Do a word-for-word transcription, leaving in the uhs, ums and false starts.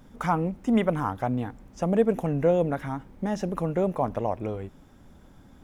ครั้งที่มีปัญหากันเนี่ยฉันไม่ได้เป็นคนเริ่มนะคะแม่ฉันเป็นคนเริ่มก่อนตลอดเลย